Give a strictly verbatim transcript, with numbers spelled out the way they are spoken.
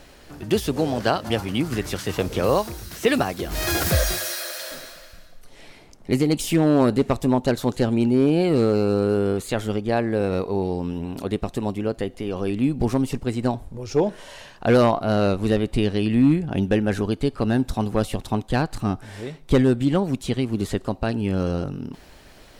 Deux seconds mandat, bienvenue, vous êtes sur C F M Cahors, c'est le M A G. Les élections départementales sont terminées. Euh, Serge Régal euh, au, au département du Lot a été réélu. Bonjour Monsieur le Président. Bonjour. Alors, euh, vous avez été réélu à une belle majorité quand même, trente voix sur trente-quatre. Oui. Quel bilan vous tirez, vous, de cette campagne euh...